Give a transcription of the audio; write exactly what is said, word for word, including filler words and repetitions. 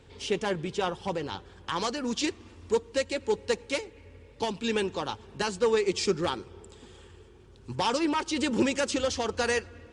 সেটার বিচার হবে না। আমাদের উচিত প্রত্যেকে প্রত্যেককে কমপ্লিমেন্ট করা। That's the way it should run. বারোই মার্চে যে ভূমিকা ছিল সরকারের